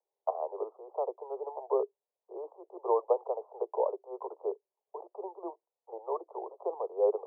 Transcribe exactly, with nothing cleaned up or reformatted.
Annual fees അടയ്ക്കുന്നതിന് മുമ്പ് A C T broadband കണക്ഷന്റെ ക്വാളിറ്റിയെക്കുറിച്ച് ഒരിക്കലെങ്കിലും നിന്നോട് ചോദിച്ചാൽ മതിയായിരുന്നു.